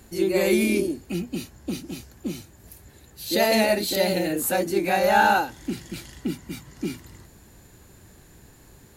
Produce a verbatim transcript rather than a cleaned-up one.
गई शहर शहर सज गया।